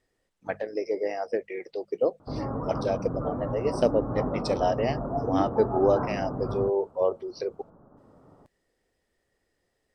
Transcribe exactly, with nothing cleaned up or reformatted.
Mutton लेके गए यहाँ से डेढ़ दो किलो और जाके बनाने लगे। सब अपनी अपनी चला रहे हैं वहां पे। बुआ के यहाँ पे जो और दूसरे